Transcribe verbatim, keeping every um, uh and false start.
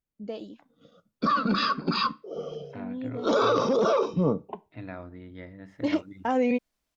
Day. Ah, creo que el Audi, ya es el Audi. Adivina.